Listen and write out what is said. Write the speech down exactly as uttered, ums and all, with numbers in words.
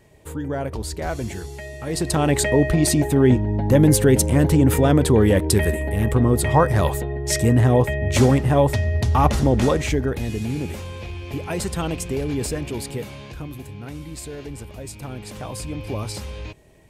Free radical scavenger, Isotonix O P C three demonstrates anti-inflammatory activity and promotes heart health, skin health, joint health, optimal blood sugar, and immunity. The Isotonix Daily Essentials Kit comes with ninety servings of Isotonix Calcium Plus,